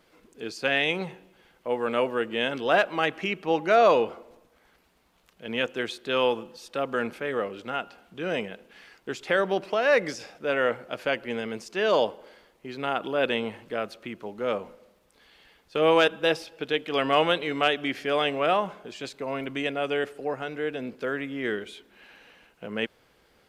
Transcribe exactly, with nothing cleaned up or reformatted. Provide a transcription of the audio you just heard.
is saying over and over again, let my people go. And yet there's still stubborn pharaohs not doing it. There's terrible plagues that are affecting them, and still he's not letting God's people go. So at this particular moment, you might be feeling, well, it's just going to be another four hundred thirty years. Uh, maybe